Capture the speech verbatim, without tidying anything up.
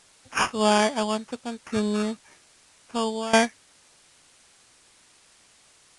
why I want to continue toward